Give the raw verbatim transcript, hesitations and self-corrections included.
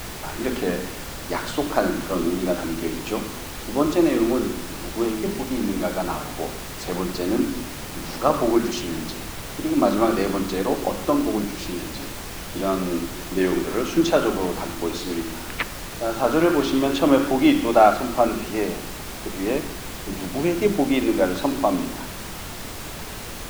이렇게 약속하는 그런 의미가 담겨 있죠. 두 번째 내용은 누구에게 복이 있는가가 나오고, 세 번째는 누가 복을 주시는지, 그리고 마지막 네 번째로 어떤 복을 주시는지, 이런 내용들을 순차적으로 담고 있습니다. 자, 사 절을 보시면 처음에 복이 있도다 선포한 뒤에, 그 뒤에 누구에게 복이 있는가를 선포합니다.